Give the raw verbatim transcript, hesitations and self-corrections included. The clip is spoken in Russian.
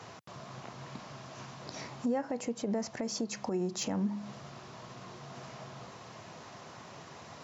Я хочу тебя спросить кое-чем.